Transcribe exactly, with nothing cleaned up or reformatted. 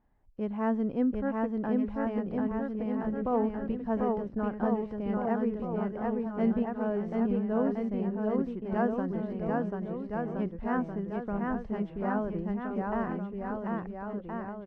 It has an imperfect understanding both because it does not understand everything, and because in those things which it does understand, it passes from potentiality to act.